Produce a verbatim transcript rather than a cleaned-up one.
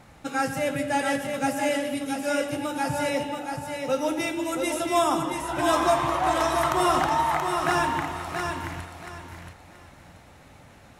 Terima kasih berita dan terima kasih T V tiga, terima kasih pengundi-pengundi semua, penyokong-penyokong semua dan